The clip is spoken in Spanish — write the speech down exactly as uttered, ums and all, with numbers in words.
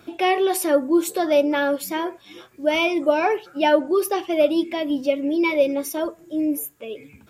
Carlos Augusto de Nassau-Weilburg y Augusta Federica Guillermina de Nassau-Idstein.